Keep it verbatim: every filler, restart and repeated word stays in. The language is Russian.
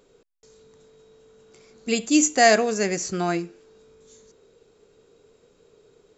плетистая роза весной